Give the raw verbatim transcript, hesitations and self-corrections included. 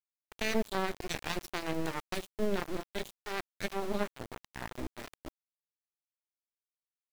Dann sollten die einzelnen Nachrichten noch möglichst